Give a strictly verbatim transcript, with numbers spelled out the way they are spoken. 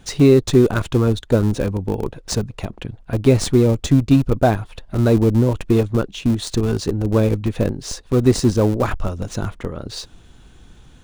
Here too aftermost guns overboard, said the captain. I guess we are too deep abaft, and they would not be of much use to us in the way of defence, for this is a whapper that's after us.